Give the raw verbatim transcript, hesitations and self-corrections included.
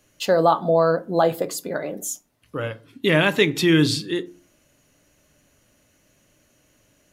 share a lot more life experience. Right. Yeah. And I think too is it,